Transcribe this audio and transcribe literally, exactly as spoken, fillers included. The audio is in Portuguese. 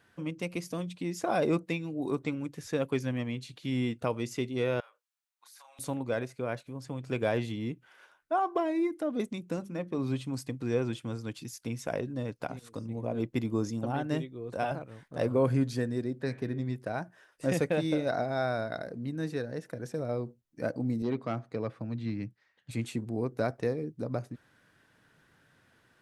Também tem a questão de que, sei lá, eu tenho, eu tenho muita essa coisa na minha mente que talvez seria. São, são lugares que eu acho que vão ser muito legais de ir. A Bahia, talvez nem tanto, né? Pelos últimos tempos, aí, as últimas notícias que têm saído, né? Tá Sim, ficando um sim, lugar tá, meio perigosinho tá lá, meio né? perigoso pra Tá, caramba. tá igual o Aham. Rio de Janeiro aí, tá querendo imitar. Mas só que a Minas Gerais, cara, sei lá, o, a- o mineiro com aquela fama de gente boa, dá até, dá bastante.